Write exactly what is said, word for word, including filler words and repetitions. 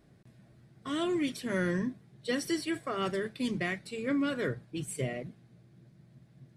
"I'll return just as your father came back to your mother," he said.